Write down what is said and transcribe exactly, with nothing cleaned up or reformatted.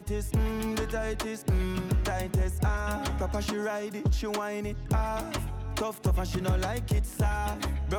Tightest, mm, the tightest, mm, tightest, ah. Proper she ride it, she whine it, ah. Tough, tough and she no like it, soft.